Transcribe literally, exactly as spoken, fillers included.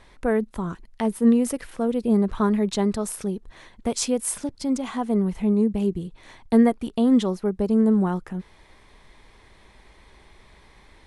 Bird thought, as the music floated in upon her gentle sleep, that she had slipped into heaven with her new baby, and that the angels were bidding them welcome.